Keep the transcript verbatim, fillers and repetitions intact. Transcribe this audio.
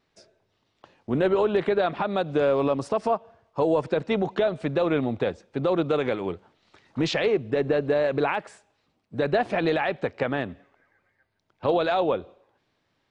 والنبي يقول لي كده يا محمد ولا مصطفى، هو في ترتيبه كام في الدوري الممتاز، في الدوري الدرجه الاولى؟ مش عيب، ده ده ده بالعكس، ده دافع للاعيبتك كمان. هو الاول